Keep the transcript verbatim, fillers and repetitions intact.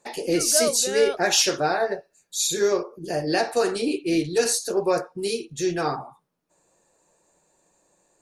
est situé à cheval sur la Laponie et l'Ostrobotnie du Nord.